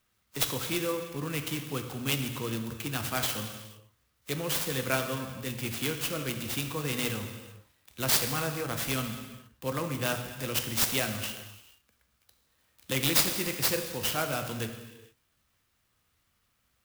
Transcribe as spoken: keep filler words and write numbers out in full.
escogido por un equipo ecuménico de Burkina Faso, hemos celebrado del dieciocho al veinticinco de enero la Semana de Oración por la Unidad de los Cristianos. La Iglesia tiene que ser posada donde